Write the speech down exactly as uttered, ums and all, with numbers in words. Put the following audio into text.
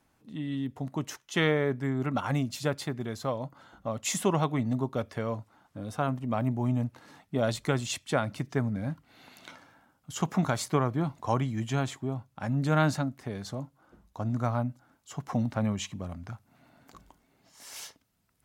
이 봄꽃 축제들을 많이 지자체들에서 어, 취소를 하고 있는 것 같아요. 네, 사람들이 많이 모이는 게 아직까지 쉽지 않기 때문에 소풍 가시더라도요. 거리 유지하시고요. 안전한 상태에서 건강한 소풍 다녀오시기 바랍니다.